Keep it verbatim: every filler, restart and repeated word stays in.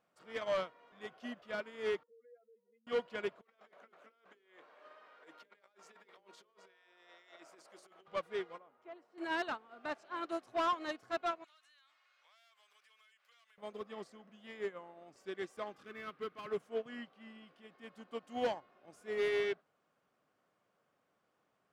Euh, l'équipe qui allait coller avec Grigno, qui allait coller avec le club et, et qui allait réaliser des grandes choses et, et c'est ce que ce groupe a fait. Voilà. Quelle finale, match un, deux, trois, on a eu très peur vendredi. Hein. Ouais, vendredi on a eu peur, mais vendredi on s'est oublié, on s'est laissé entraîner un peu par l'euphorie qui, qui était tout autour. On s'est